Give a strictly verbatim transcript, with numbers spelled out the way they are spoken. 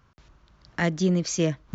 один и все